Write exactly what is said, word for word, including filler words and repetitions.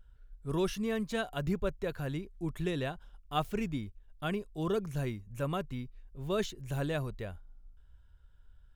रोशनियांच्या अधिपत्याखाली उठलेल्या आफ्रिदी आणि ओरकझाई जमाती वश झाल्या होत्या.